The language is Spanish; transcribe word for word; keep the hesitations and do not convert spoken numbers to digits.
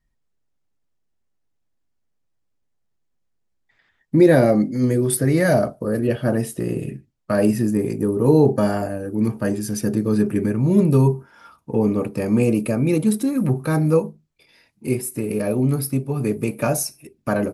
Mira, me gustaría poder viajar a este, países de, de Europa, algunos países asiáticos de primer mundo o Norteamérica. Mira, yo estoy buscando este, algunos tipos de becas para lo